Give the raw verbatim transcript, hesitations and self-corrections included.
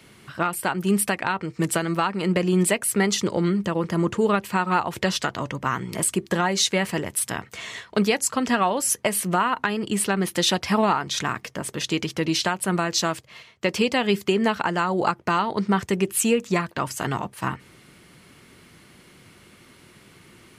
raste am Dienstagabend mit seinem Wagen in Berlin sechs Menschen um, darunter Motorradfahrer auf der Stadtautobahn. Es gibt drei Schwerverletzte. Und jetzt kommt heraus, es war ein islamistischer Terroranschlag. Das bestätigte die Staatsanwaltschaft. Der Täter rief demnach Allahu Akbar und machte gezielt Jagd auf seine Opfer.